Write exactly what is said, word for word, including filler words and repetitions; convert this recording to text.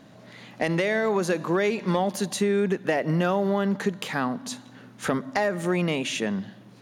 And there was a great multitude that no one could count, from every nation